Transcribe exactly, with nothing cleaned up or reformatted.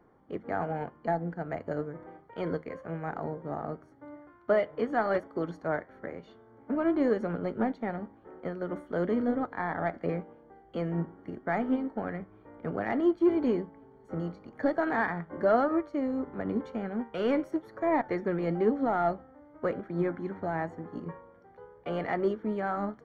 If y'all want, y'all can come back over and look at some of my old vlogs. But it's always cool to start fresh. What I'm going to do is I'm going to link my channel in a little floaty little eye right there in the right hand corner. And what I need you to do is I need you to click on the eye, go over to my new channel, and subscribe. There's going to be a new vlog waiting for your beautiful eyes of you. And I need for y'all to